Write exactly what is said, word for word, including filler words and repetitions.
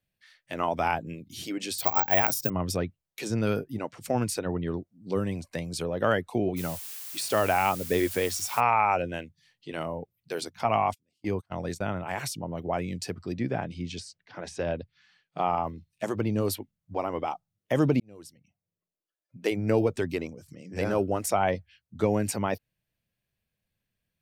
and all that. And he would just talk. I asked him, I was like, because in the, you know, performance center, when you're learning things, they're like, all right, cool. You know, you start out and the baby face is hot, and then, you know, there's a cutoff, the heel kind of lays down. And I asked him, I'm like, why do you typically do that? And he just kind of said, um, everybody knows what I'm about. Everybody knows me. They know what they're getting with me. They yeah. know once I go into my